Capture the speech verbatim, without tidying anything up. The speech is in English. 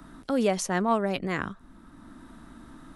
Oh yes, I'm all right now.